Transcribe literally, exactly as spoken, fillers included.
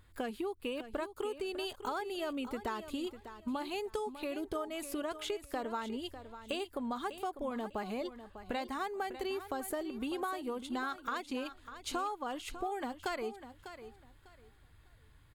કહ્યું કે પ્રકૃતિની અનિયમિતતાથી મહેનતુ ખેડૂતોને સુરક્ષિત કરવાની એક મહત્વપૂર્ણ પહેલ પ્રધાનમંત્રી ફસલ બીમા યોજના આજે છ વર્ષ પૂર્ણ કરે છે.